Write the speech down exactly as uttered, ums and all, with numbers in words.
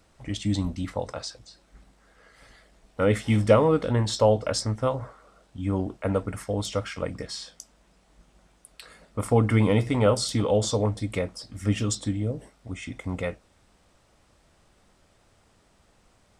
just using default assets. Now, if you've downloaded and installed SNFL, you'll end up with a folder structure like this. Before doing anything else, you'll also want to get Visual Studio, which you can get